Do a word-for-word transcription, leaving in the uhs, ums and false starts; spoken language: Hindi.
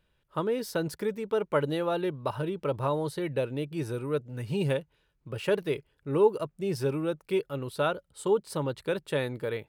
हमें संस्कृति पर पड़ने वाले बाहरी प्रभावों से डरने की जरूरत नहीं है बशर्ते लोग अपनी जरूरत के अनुसार सोच समझकर चयन करें।